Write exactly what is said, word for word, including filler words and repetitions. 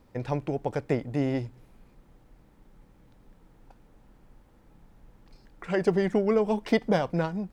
เห็นทำตัวปกติดีใครจะไปรู้แล้วเขาคิดแบบนั้น